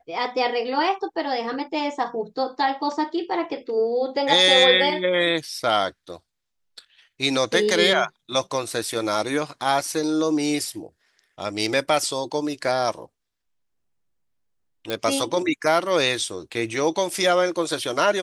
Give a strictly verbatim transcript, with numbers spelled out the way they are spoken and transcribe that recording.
"Ah, te arreglo esto, pero déjame te desajusto tal cosa aquí para que tú tengas que volver". Exacto. Y no te creas, Sí, los concesionarios hacen lo mismo. A mí me pasó con mi carro. Me pasó sí, con mi carro eso, que yo confiaba en el concesionario.